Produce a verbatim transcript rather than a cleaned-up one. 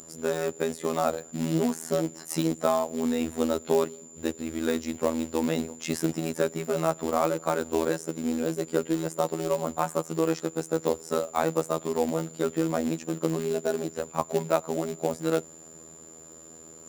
de pensionare nu sunt ținta unei vânători de privilegii într-un anumit domeniu, ci sunt inițiative naturale care doresc să diminueze cheltuielile statului român. Asta se dorește peste tot, să aibă statul român cheltuieli mai mici pentru că nu li le permitem. Acum, dacă unii consideră